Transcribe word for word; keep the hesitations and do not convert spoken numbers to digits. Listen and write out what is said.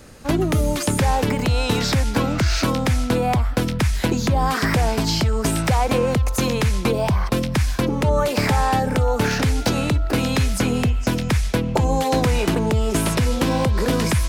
Ну, согрей же душу мне, я хочу скорей к тебе. Мой хорошенький, приди, улыбнись и не грусти.